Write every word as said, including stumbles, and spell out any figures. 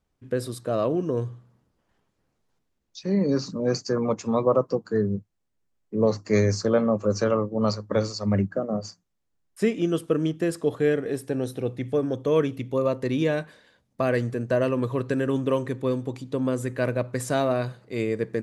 pesos cada uno. Sí, es este, mucho más barato que los que suelen ofrecer algunas empresas americanas. Sí, y nos permite escoger este nuestro tipo de motor y tipo de batería para intentar a lo mejor tener un dron que pueda un poquito más de carga pesada, eh,